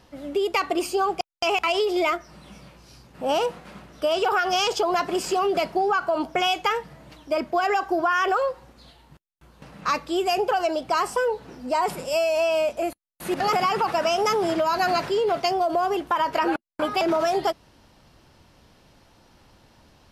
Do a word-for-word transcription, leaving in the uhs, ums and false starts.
maldita prisión que es la isla, ¿eh? Que ellos han hecho una prisión de Cuba completa, del pueblo cubano, aquí dentro de mi casa. Ya eh, eh, si van a hacer algo, que vengan y lo hagan aquí. No tengo móvil para transmitir el momento.